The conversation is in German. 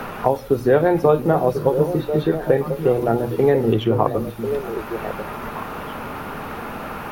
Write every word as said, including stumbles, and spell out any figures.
Auch Friseurinnen sollten aus offensichtlichen Gründen für lange Fingernägel haben.